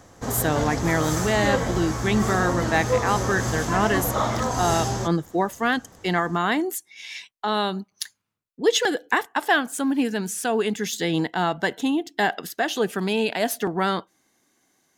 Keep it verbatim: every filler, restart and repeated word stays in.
So like Marilyn Webb, Lou Greenberg, Rebecca Alpert, they're not as uh, on the forefront in our minds. Um, which one? I, I found so many of them so interesting. Uh, but can you, uh, especially for me, Esther Roan,